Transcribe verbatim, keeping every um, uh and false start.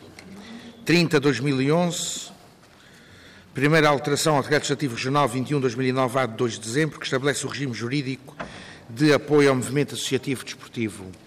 trinta barra dois mil e onze, primeira alteração ao Decreto Legislativo Regional vinte e um barra dois mil e nove, A de dois de dezembro, que estabelece o regime jurídico de apoio ao movimento associativo desportivo.